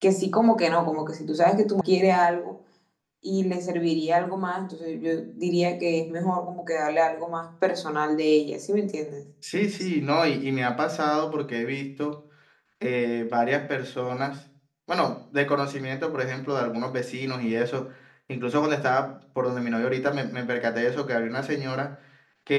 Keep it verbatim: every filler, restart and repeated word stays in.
que sí como que no, como que si tú sabes que tú quieres algo y le serviría algo más, entonces yo diría que es mejor como que darle algo más personal de ella, ¿sí me entiendes? Sí, sí, no, y, y me ha pasado porque he visto eh, varias personas, bueno, de conocimiento, por ejemplo, de algunos vecinos y eso, incluso cuando estaba por donde mi novio ahorita me, me percaté de eso, que había una señora que